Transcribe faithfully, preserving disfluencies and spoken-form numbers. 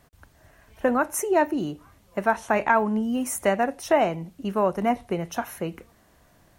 Rhyngot ti a fi efallai awn ni i eistedd ar y trên i fod yn erbyn y traffig.